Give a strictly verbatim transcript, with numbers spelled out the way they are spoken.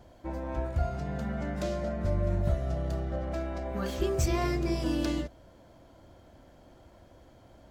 我听见你。